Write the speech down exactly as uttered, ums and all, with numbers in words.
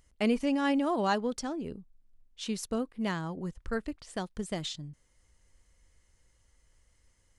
Anything I know I will tell you." She spoke now with perfect self-possession.